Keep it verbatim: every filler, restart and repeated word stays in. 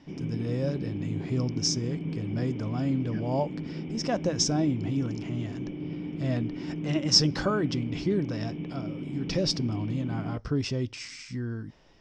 to the dead, and he healed the sick and made the lame to walk. He's got that same healing hand, and and it's encouraging to hear that uh, your testimony, and I, I appreciate your